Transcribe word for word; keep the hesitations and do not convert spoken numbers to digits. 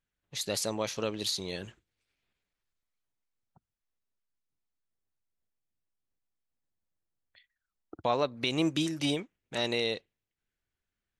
İstersen başvurabilirsin yani. Valla benim bildiğim yani